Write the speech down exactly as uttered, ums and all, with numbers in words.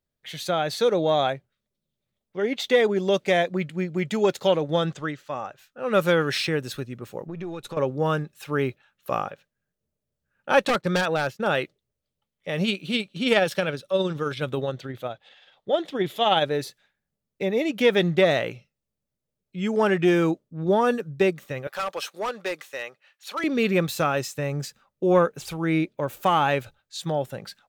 exercise, so do I, where each day we look at, we, we, we do what's called a one, three, five. I don't know if I've ever shared this with you before. We do what's called a one, three, five. I talked to Matt last night, and he he he has kind of his own version of the one, three, five. one, three, five is, in any given day, you want to do one big thing, accomplish one big thing, three medium-sized things, or three or five small things.